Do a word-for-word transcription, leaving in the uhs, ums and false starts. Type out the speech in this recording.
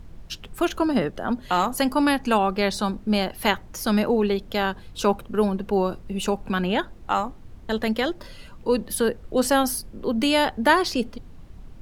Först kommer huden. Ja. Sen kommer ett lager som, med fett som är olika tjockt beroende på hur tjock man är. Ja. Helt enkelt. Och, så, och, sen, och det, där sitter